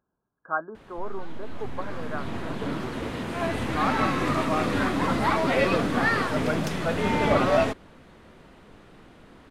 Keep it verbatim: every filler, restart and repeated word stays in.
ਖਾਲੀ store room ਦੇ ਘੁੱਪਾ ਹਨੇਰਾ